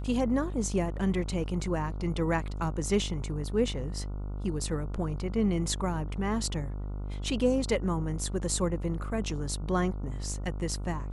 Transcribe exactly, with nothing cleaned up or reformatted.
He had not as yet undertaken to act in direct opposition to his wishes. He was her appointed and inscribed master. She gazed at moments with a sort of incredulous blankness at this fact.